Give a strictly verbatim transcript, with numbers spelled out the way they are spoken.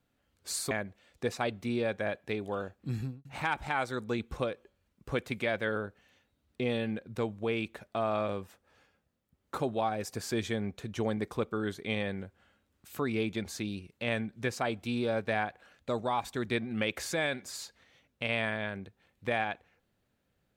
So, and this idea that they were mm-hmm. haphazardly put put together in the wake of Kawhi's decision to join the Clippers in free agency, and this idea that the roster didn't make sense and that